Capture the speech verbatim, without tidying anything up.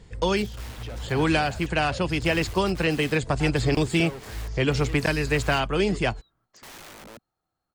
Hoy, según las cifras oficiales, con treinta y tres pacientes en U C I en los hospitales de esta provincia.